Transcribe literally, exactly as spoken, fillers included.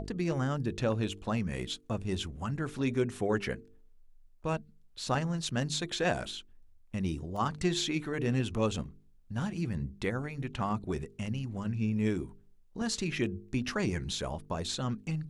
to be allowed to tell his playmates of his wonderfully good fortune. But silence meant success, and he locked his secret in his bosom, not even daring to talk with anyone he knew, lest he should betray himself by some